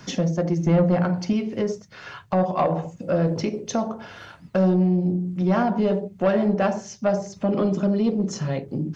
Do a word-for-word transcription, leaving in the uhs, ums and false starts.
Schwester, die sehr, sehr aktiv ist, auch auf äh, TikTok. Ähm, ja, wir wollen das, was von unserem Leben zeigen.